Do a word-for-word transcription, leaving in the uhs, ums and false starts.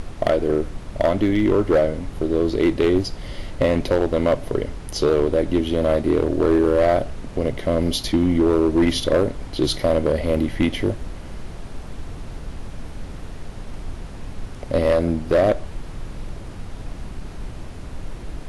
either on duty or driving for those eight days and total them up for you. So that gives you an idea of where you're at when it comes to your restart. Just kind of a handy feature. And that